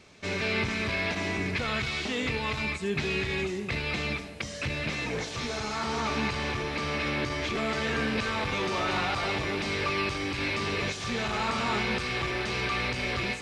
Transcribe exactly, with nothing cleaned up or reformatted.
Does she want to be strong? You're in another world. Strong.